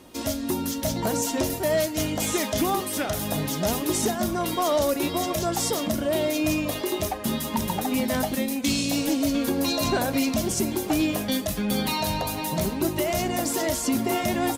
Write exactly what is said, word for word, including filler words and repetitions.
a ser feliz. ¡Qué cosa! A un sano moribundo sonreír. También aprendí a vivir sin ti. No te necesité.